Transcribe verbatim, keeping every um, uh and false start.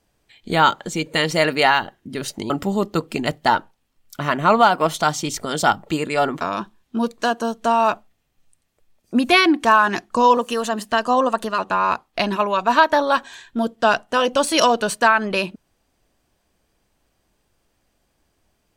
Ja sitten selviää, just niin on puhuttukin, että hän haluaa kostaa siskonsa Pirjon. Joo, mutta tota, mitenkään koulukiusaamista tai kouluväkivaltaa en halua vähätellä, mutta tämä oli tosi outo standi.